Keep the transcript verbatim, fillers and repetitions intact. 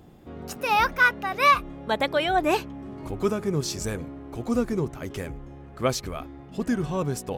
来てよかったね。また来ようね。ここだけの自然、ここだけの体験。詳しくはホテルハーベスト